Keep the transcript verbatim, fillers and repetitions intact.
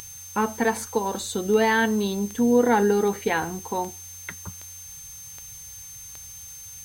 Ha trascorso due anni in tour al loro fianco.